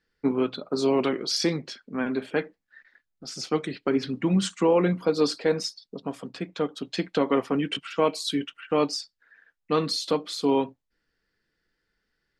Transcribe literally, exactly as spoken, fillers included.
wird, also oder sinkt im Endeffekt. Das ist wirklich bei diesem Doomscrolling, falls du das kennst, dass man von TikTok zu TikTok oder von YouTube Shorts zu YouTube Shorts nonstop so